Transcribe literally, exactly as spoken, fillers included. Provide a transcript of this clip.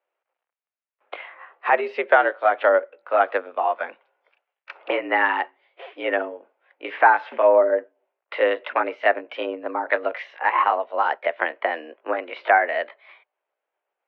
How do you see Founder Collector, Collective evolving? In that, you know, you fast forward to twenty seventeen, the market looks a hell of a lot different than when you started.